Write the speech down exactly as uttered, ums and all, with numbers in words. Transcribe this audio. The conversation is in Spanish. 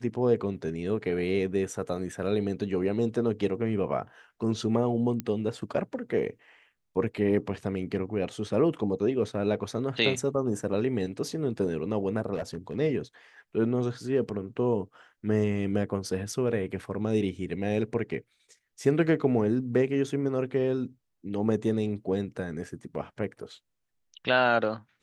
tipo de contenido que ve de satanizar alimentos. Yo obviamente no quiero que mi papá consuma un montón de azúcar porque, porque pues también quiero cuidar su salud, como te digo, o sea, la cosa no está en Sí. satanizar alimentos, sino en tener una buena relación con ellos. Entonces no sé si de pronto me, me aconsejes sobre qué forma dirigirme a él, porque siento que como él ve que yo soy menor que él, no me tiene en cuenta en ese tipo de aspectos. Claro.